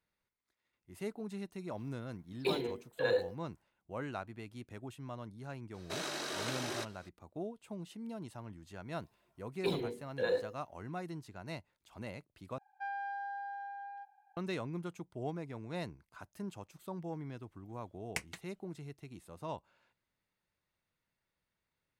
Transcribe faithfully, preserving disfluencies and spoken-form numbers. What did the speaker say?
이 세액공제 혜택이 없는 일반 저축성 보험은 월 납입액이 백오십만 원 이하인 경우 오 년 이상을 납입하고 총 십 년 이상을 유지하면 여기에서 발생하는 이자가 얼마이든지 간에 전액 비과. 그런데 연금저축보험의 경우엔 같은 저축성 보험임에도 불구하고 이 세액공제 혜택이 있어서